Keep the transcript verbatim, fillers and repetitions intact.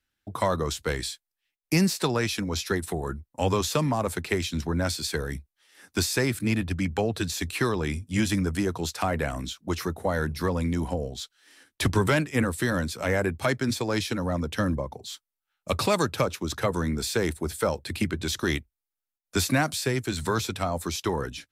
cargo space. Installation was straightforward, although some modifications were necessary. The safe needed to be bolted securely using the vehicle's tie-downs, which required drilling new holes. To prevent interference, I added pipe insulation around the turnbuckles. A clever touch was covering the safe with felt to keep it discreet. The Snap safe is versatile for storage.